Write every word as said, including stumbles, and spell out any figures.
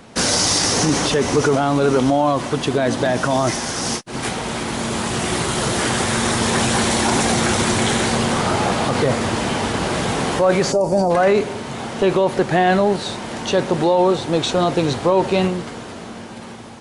Check, look around a little bit more. I'll put you guys back on. Okay. Plug yourself in the light. Take off the panels. Check the blowers. Make sure nothing's broken.